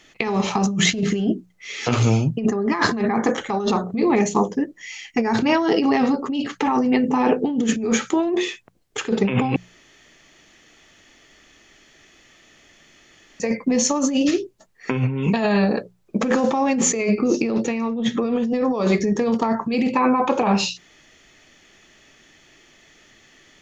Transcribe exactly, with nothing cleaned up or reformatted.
ela faz um chifrinho, Uhum. então agarro na gata, porque ela já comeu a essa altura, agarro nela e levo-a comigo para alimentar um dos meus pombos, porque eu tenho pombos, é que comer sozinho, Uhum. ah, porque ele, para além de cego, ele tem alguns problemas neurológicos, então ele está a comer e está a andar para trás.